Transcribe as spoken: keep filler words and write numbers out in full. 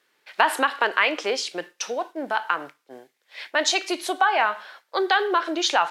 Was macht man eigentlich mit toten Beamten? Man schickt sie zu Bayer und dann machen die Schlaf.